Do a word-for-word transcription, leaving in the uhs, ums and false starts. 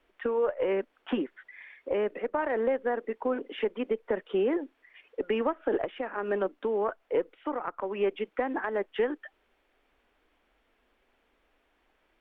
تو كيف؟ بعبارة الليزر بيكون شديد التركيز، بيوصل أشعة من الضوء بسرعة قوية جدا على الجلد